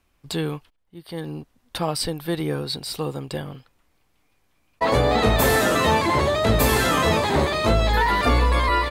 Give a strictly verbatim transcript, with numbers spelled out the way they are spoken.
do, you can toss in videos and slow them down.